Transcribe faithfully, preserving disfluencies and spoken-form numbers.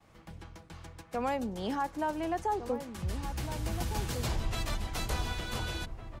त्यामुळे मी हात लावलेला चालतो.